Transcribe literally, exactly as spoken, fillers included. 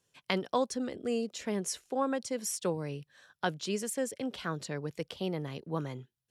and ultimately transformative story of Jesus' encounter with the Canaanite woman.